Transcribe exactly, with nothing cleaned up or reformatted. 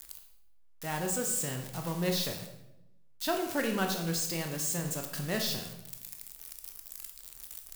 That is a sin of omission. Children pretty much understand the sins of commission.